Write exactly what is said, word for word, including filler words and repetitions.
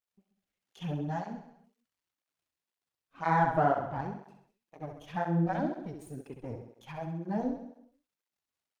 Can I have a bite? だから can I って続けて can I